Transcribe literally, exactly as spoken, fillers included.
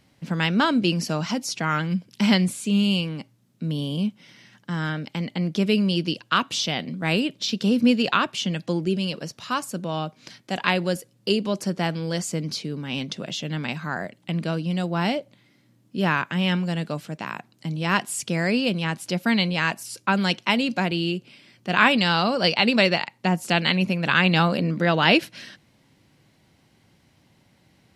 For my mom being so headstrong and seeing me um, and, and giving me the option, right? She gave me the option of believing it was possible, that I was able to then listen to my intuition and my heart and go, you know what? Yeah, I am going to go for that. And yeah, it's scary, and yeah, it's different, and yeah, it's unlike anybody that I know, like anybody that, that's done anything that I know in real life.